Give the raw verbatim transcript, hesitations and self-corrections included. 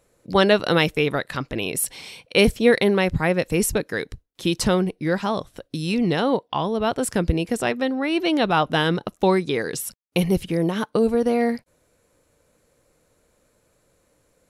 one of my favorite companies. If you're in my private Facebook group, Ketone Your Health, you know all about this company because I've been raving about them for years. And if you're not over there,